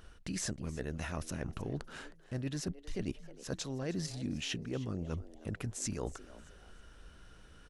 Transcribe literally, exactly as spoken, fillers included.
Decent women in the house, I am told, and it is a pity such a light as you should be among them and concealed.